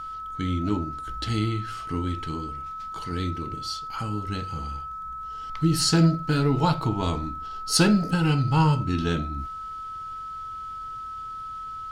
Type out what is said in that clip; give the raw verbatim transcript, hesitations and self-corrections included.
qui nunc te fruitur credulus aurea, qui semper vacuam, semper amabilem,